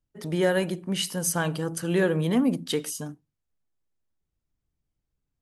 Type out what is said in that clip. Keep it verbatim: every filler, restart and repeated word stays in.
Bir ara gitmiştin sanki hatırlıyorum. Yine mi gideceksin?